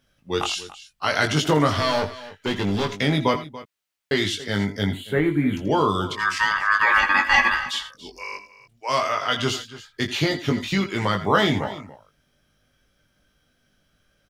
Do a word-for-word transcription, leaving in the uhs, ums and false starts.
which I, I just don't know how they can look anybody in the face and, and say these words. Uh, I just, it can't compute in my brain, Mark.